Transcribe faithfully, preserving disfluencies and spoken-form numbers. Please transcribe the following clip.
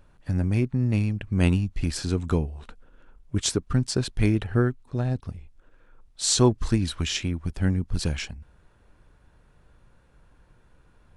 And the maiden named many pieces of gold, which the princess paid her gladly, so pleased was she with her new possession.